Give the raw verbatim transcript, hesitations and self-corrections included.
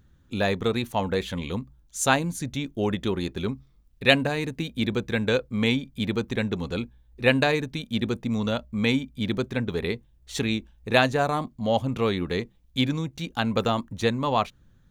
library ഫൗണ്ടേഷനിലും science city ഓഡിറ്റോറിയത്തിലും രണ്ടായിരത്തി ഇരുപത്തിരണ്ട് May ഇരുപത്തിരണ്ട് മുതൽ രണ്ടായിരത്തി ഇരുപത്തിമൂന്ന് മെയ് ഇരുപത്തിരണ്ട് വരെ ശ്രീ രാജാറാം മോഹൻ റോയിയുടെ ഇരുന്നൂറ്റി അമ്പതാം ജന്മവാർഷിക